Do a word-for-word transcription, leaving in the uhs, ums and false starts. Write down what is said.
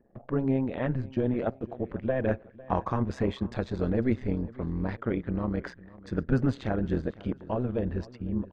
upbringing and his journey up the corporate ladder, our conversation touches on everything from macroeconomics to the business challenges that keep Oliver and his team